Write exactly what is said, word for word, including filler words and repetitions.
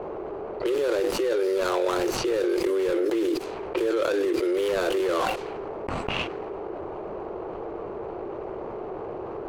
Minit acel nyawa acel i wi abic kelo alip mia aryo.